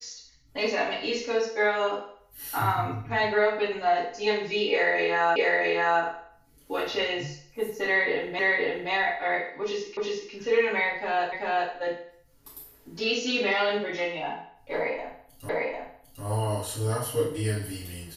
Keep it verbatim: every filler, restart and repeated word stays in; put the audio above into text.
like I said, I'm an East Coast girl. Um, kind of grew up in the D M V area, area, which is considered America, or which is which is considered America, America, the D C, Maryland, Virginia area, area. Oh, so that's what D M V means.